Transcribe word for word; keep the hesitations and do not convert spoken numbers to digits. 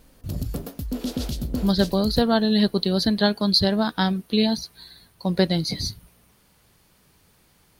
Como se puede observar, el Ejecutivo Central conserva amplias competencias.